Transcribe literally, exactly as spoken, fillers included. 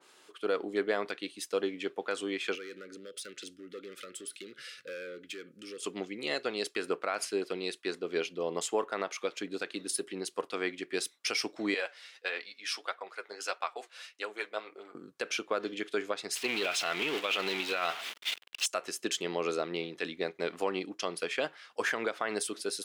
które uwielbiają takie historie, gdzie pokazuje się, że jednak z mopsem czy z bulldogiem francuskim, gdzie dużo osób mówi, nie, to nie jest pies do pracy, to nie jest pies do, wiesz, do nosworka na przykład, czyli do takiej dyscypliny sportowej, gdzie pies przeszukuje i, i szuka konkretnych zapachów. Ja uwielbiam te przykłady, gdzie ktoś właśnie z tymi rasami, uważanymi za statystycznie może za mniej inteligentne, wolniej uczące się, osiąga fajne sukcesy